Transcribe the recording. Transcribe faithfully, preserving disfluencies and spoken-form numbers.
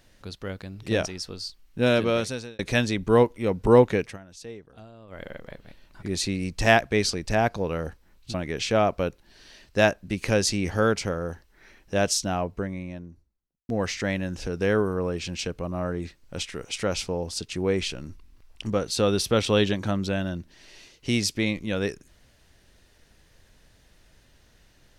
was broken. Kenzie's yeah. was. Yeah, but it says Kenzie broke, you know, broke it trying to save her. Oh, right, right, right, right. Okay. Because he ta- basically tackled her, trying to get shot, but that because he hurt her, that's now bringing in more strain into their relationship on already a st- stressful situation. But so the special agent comes in and he's being, you know, they.